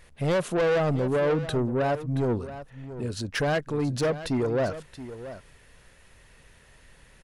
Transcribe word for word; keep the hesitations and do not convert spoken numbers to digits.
Halfway on the road to Rathmullen, as the track leads up to your left.